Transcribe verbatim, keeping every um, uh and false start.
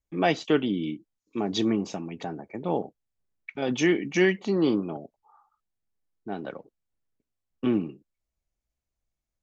まあ一人、まあ事務員さんもいたんだけど、じゅう、じゅういちにんの、なんだろう。うん。